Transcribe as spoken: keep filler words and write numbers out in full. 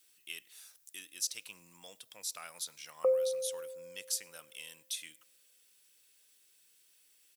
it is taking multiple styles and genres and sort of mixing them into